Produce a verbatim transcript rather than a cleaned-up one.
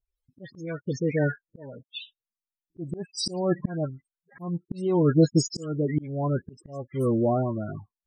especially our Pacific Village. Did this sword kind of come to you, or is this a sword that you wanted to sell for a while now?